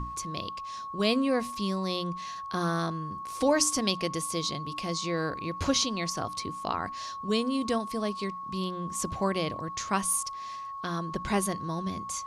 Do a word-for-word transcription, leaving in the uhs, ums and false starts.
to make, when you're feeling um, forced to make a decision because you're you're pushing yourself too far, when you don't feel like you're being supported or trust um, the present moment.